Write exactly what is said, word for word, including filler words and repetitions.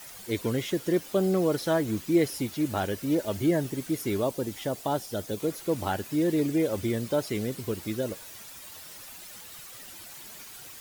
एकुणीसशें त्रेपन्न वर्सा यूपीएससीची भारतीय अभियांत्रिकी सेवा परीक्षा पास जातकच तो भारतीय रेल्वे अभियंता सेवेंत भरती जालो.